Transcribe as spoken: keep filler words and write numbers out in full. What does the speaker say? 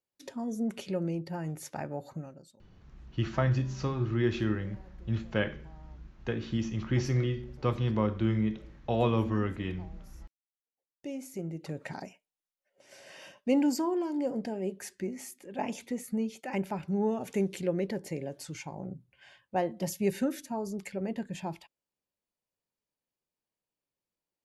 tausend Kilometer in zwei Wochen oder so. He finds it so reassuring, in fact, that he's increasingly talking about doing it all over again. Bis in die Türkei. Wenn du so lange unterwegs bist, reicht es nicht, einfach nur auf den Kilometerzähler zu schauen, weil dass wir fünftausend Kilometer geschafft haben,